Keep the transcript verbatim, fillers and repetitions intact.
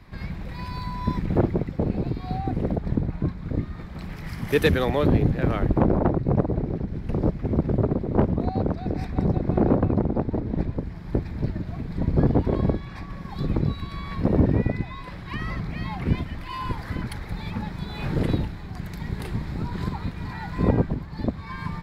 Dit heb je nog nooit gezien, echt waar.